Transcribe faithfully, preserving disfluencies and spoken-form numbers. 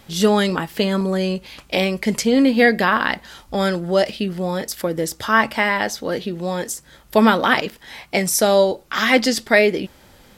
join my family and continue to hear God on what he wants for this podcast, what he wants for my life. And so I just pray that